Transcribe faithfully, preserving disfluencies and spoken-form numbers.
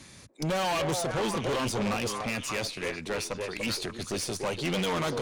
No, I was supposed to put on some nice pants yesterday to dress up for Easter, because this is like, even though we're not